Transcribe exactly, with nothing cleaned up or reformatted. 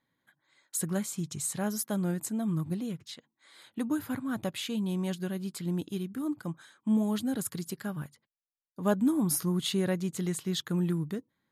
Согласитесь, сразу становится намного легче. Любой формат общения между родителями и ребенком можно раскритиковать. В одном случае родители слишком любят,